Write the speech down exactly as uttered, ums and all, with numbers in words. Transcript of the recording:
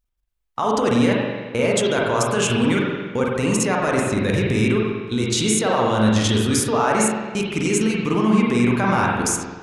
Autoria: Édio da Costa Júnior, Hortência Aparecida Ribeiro, Letícia Lauana de Jesus Soares e Crisley Bruno Ribeiro Camargos.